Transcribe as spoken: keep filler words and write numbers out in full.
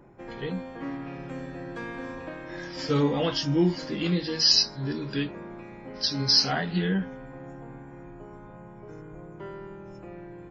Okay. So I want to move the images a little bit to the side here.